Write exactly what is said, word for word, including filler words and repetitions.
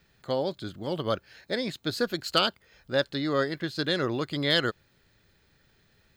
calls as well about any specific stock that you are interested in or looking at, or